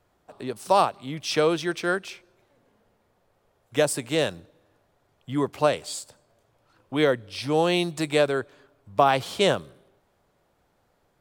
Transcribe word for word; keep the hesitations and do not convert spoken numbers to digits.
you thought you chose your church? Guess again, you were placed. We are joined together by him.